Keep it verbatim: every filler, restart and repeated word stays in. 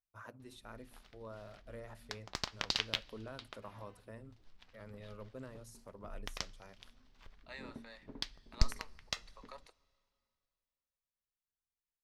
محدش عارف هو رايح فين لو كده، كلها اقتراحات فاهم. يعني ربنا ييسر بقى، لسه مش عارف. ايوه فاهم. انا اصلا كنت فكرت